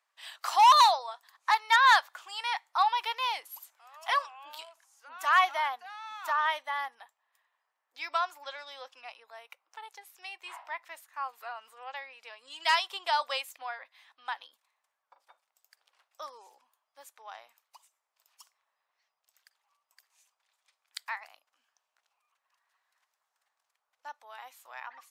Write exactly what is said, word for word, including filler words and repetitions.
Cole! Enough! Clean it. Oh my goodness. Oh, you, die then. Die then. Your mom's literally looking at you like, but I just made these breakfast calzones. What are you doing? You, now you can go waste more money. Ooh, this boy. Alright. That boy, I swear, I'm a...